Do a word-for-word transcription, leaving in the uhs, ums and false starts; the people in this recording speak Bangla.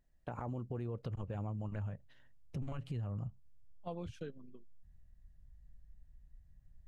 একটা আমূল পরিবর্তন হবে আমার মনে হয়। তোমার কি ধারণা? অবশ্যই বন্ধু।